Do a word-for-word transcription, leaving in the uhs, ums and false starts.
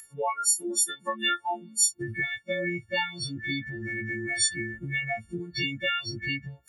Water forced them from their homes. We've got thirty thousand people that have been rescued. We've got fourteen thousand people